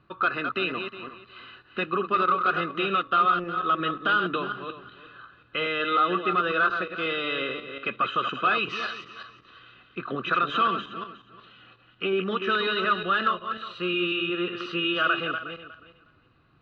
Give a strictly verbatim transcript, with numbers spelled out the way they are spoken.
rock argentino. Este grupo de rock argentino estaban lamentando eh, la última desgracia que, que pasó a su país, y con mucha razón. Y muchos de ellos dijeron, bueno, si, si Argentina